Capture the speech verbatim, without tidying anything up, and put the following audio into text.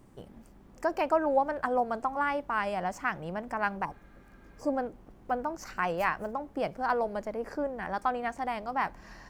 ก็แกก็รู้ว่ามันอารมณ์มันต้องไล่ไปอ่ะแล้วฉากนี้มันกำลังแบบคือมันมันต้องใช้อ่ะมันต้องเปลี่ยนเพื่ออารมณ์มันจะได้ขึ้นอ่ะแล้วตอนนี้นักแสดงก็แบบ